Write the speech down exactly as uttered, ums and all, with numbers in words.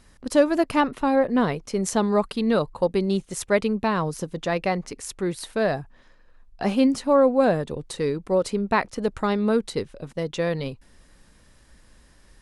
But over the campfire at night, in some rocky nook or beneath the spreading boughs of a gigantic spruce fir, a hint or a word or two brought him back to the prime motive of their journey.